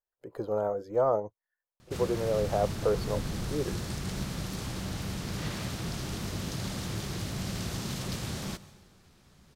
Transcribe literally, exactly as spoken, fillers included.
because when I was young, people didn't really have personal computers.